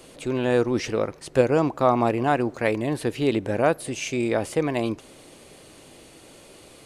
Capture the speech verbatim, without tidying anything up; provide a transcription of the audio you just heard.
acțiunile rușilor. Sperăm ca marinarii ucraineni să fie eliberați și asemenea